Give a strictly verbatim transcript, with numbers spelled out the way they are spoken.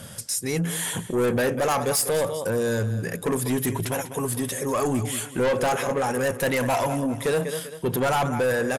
سنين. وبقيت بلعب يا اسطى كول اوف ديوتي، كنت بلعب كول اوف ديوتي حلو قوي اللي هو بتاع الحرب العالميه الثانيه بقى وكده. كنت بلعب لعبه